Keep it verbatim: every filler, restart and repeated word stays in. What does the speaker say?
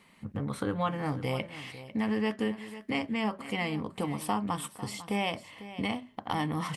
でもそれもあれなので、なるべくね、迷惑かけないようにも今日もさ、マスクして、ね、あの、